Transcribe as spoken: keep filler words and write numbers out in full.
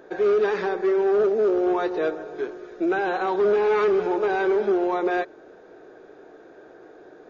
أبي لهب وتب ما أغنى عنه ماله وما